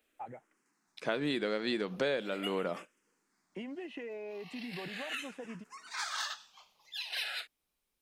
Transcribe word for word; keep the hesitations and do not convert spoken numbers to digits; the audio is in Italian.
paga. Capito, capito, bella allora. Invece ti dico, riguardo serie T V